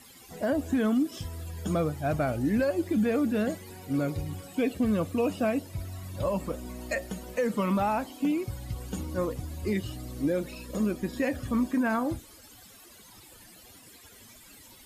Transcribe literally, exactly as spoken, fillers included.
en films. Maar we hebben leuke beelden, met steeds van een vlogsite over e informatie. Nou is niks anders te zeggen van mijn kanaal.